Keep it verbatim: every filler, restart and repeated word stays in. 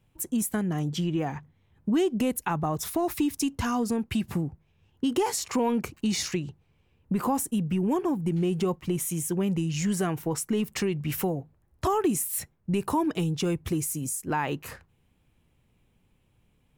eastern Nigeria, wey get about four hundred fifty thousand people, e get strong history because e be one of the major places when they use am for slave trade before. Tourists, they come enjoy places like